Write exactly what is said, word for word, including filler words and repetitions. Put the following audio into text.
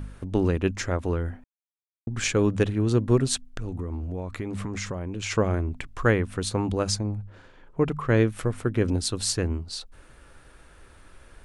A belated traveler. The robe showed that he was a Buddhist pilgrim walking from shrine to shrine to pray for some blessing or to crave for forgiveness of sins.